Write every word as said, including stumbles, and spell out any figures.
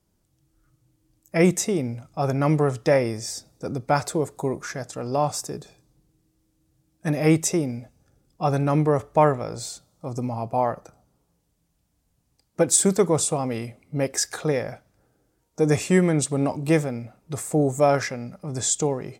Eighteen are the number of days that the Battle of Kurukshetra lasted, and eighteen are the number of Parvas of the Mahabharata. But Suta Goswami makes clear that the humans were not given the full version of the story